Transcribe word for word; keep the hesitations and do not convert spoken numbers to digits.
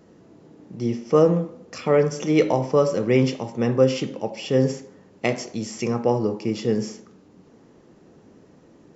the firm currently offers a range of membership options at its Singapore locations